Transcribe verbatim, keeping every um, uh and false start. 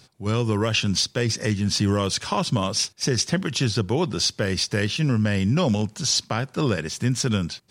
Well, the Russian space agency Roscosmos says temperatures aboard the space station remain normal despite the latest incident.